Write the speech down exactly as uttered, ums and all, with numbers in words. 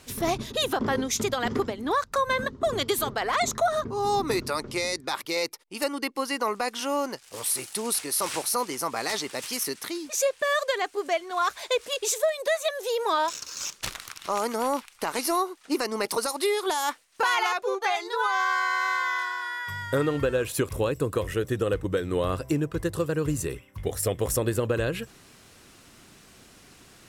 Fait, il va pas nous jeter dans la poubelle noire quand même. On est des emballages, quoi. Oh, mais t'inquiète, Barquette. Il va nous déposer dans le bac jaune. On sait tous que cent pour cent des emballages et papiers se trient. J'ai peur de la poubelle noire. Et puis, je veux une deuxième vie, moi. Oh non, t'as raison. Il va nous mettre aux ordures, là. Pas la poubelle noire! Un emballage sur trois est encore jeté dans la poubelle noire et ne peut être valorisé. Pour cent pour cent des emballages,